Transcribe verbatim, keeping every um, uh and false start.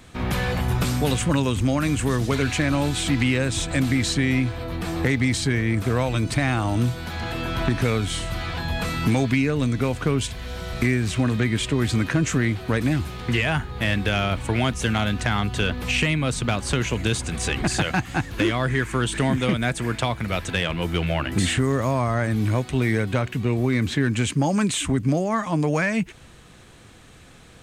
Well, it's one of those mornings where Weather Channel, C B S, N B C, A B C, they're all in town because Mobile and the Gulf Coast is one of the biggest stories in the country right now. Yeah, and uh, for once, they're not in town to shame us about social distancing. So they are here for a storm, though, and that's what we're talking about today on Mobile Mornings. We sure are, and hopefully uh, Doctor Bill Williams here in just moments with more on the way.